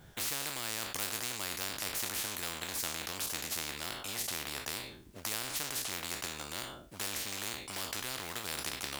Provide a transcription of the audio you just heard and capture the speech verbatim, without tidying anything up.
വിശാലമായ പ്രഗതി മൈതാൻ എക്സിബിഷൻ ഗ്രൗണ്ടിന് സമീപം സ്ഥിതി ചെയ്യുന്ന ഈ സ്റ്റേഡിയത്തെ ധ്യാൻചന്ദ് സ്റ്റേഡിയത്തിൽ നിന്ന് ഡൽഹിയിലെ മഥുര റോഡ് വേർതിരിക്കുന്നു.